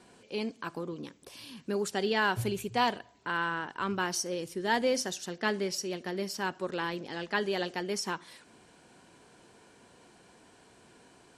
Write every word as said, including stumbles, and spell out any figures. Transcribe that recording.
en A Coruña. Me gustaría felicitar a ambas eh, ciudades, a sus alcaldes y alcaldesa por la, al alcalde y a la alcaldesa